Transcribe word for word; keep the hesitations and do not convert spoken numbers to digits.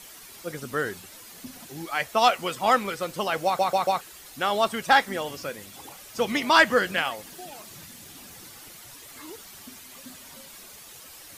Look, it's a bird. Who I thought was harmless until I walk, walk, walk, walk. Now it wants to attack me all of a sudden. So meet my bird now.